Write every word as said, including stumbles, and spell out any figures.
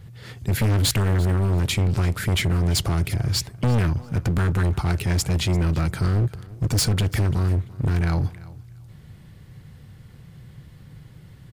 If you have a story of your own that you'd like featured on this podcast, email at the bird brain podcast at gmail dot com with the subject headline Night Owl.